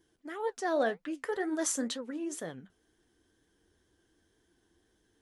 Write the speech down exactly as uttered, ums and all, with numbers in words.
Now, Adela, be good and listen to reason.